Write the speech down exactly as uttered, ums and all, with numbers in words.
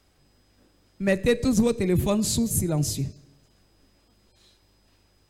Mettez tous vos téléphones sous silencieux.